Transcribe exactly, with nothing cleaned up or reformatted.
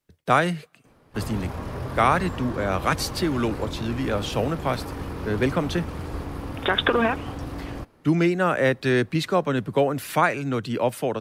dig, Christine Garde. Du er retsteolog og tidligere sognepræst. Velkommen til. Tak skal du have. Du mener, at biskopperne begår en fejl, når de opfordrer